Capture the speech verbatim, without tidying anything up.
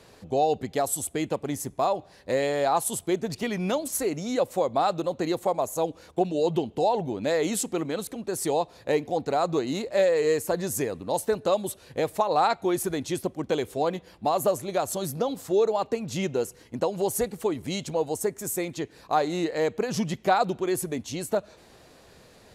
Golpe, que é a suspeita principal, é a suspeita de que ele não seria formado, não teria formação como odontólogo, né? É isso, pelo menos, que um T C O é, encontrado aí é, está dizendo. Nós tentamos é, falar com esse dentista por telefone, mas as ligações não foram atendidas. Então, você que foi vítima, você que se sente aí é, prejudicado por esse dentista,